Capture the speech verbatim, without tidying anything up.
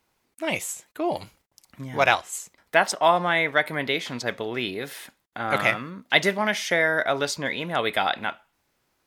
Nice. Cool. Yeah. What else? That's all my recommendations, I believe. Um, okay. I did want to share a listener email we got not